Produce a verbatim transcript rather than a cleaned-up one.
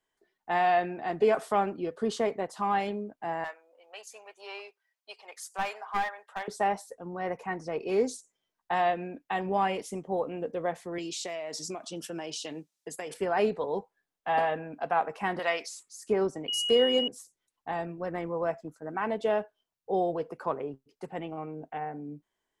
um, and be upfront. You appreciate their time um, in meeting with you. You can explain the hiring process and where the candidate is, um, and why it's important that the referee shares as much information as they feel able um, about the candidate's skills and experience um, when they were working for the manager or with the colleague, depending on um,